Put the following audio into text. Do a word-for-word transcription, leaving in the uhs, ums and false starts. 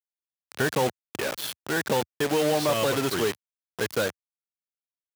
Very cold. Yes. Very cold. It will warm up uh, later this week, they say.